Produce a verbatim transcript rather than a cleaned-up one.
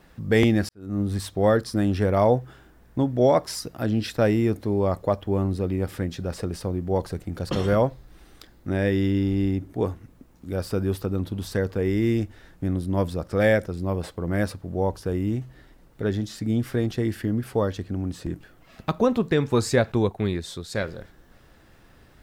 bem nessa, nos esportes, né, em geral. No boxe, a gente está aí, eu estou há quatro anos ali à frente da seleção de boxe aqui em Cascavel, né, e, pô, graças a Deus está dando tudo certo aí, vendo os novos atletas, novas promessas pro boxe aí, para a gente seguir em frente aí, firme e forte aqui no município. Há quanto tempo você atua com isso, César?